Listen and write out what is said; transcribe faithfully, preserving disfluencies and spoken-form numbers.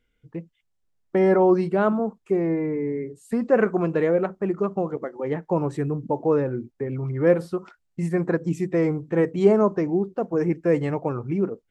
Pero digamos que sí te recomendaría ver las películas como que para que vayas conociendo un poco del, del universo. Y si te entre- y si te entretiene o te gusta, puedes irte de lleno con los libros.